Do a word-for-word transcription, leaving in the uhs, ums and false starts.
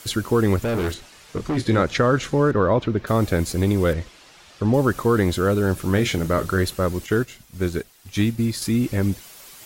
this recording with others, but please do not charge for it or alter the contents in any way. For more recordings or other information about Grace Bible Church, visit G B C M D.